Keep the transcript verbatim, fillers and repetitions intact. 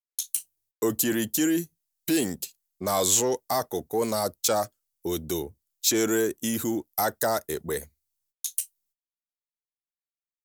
Okirikiri pink n'azụ akụkụ na-acha odo chere ihu aka ekpe.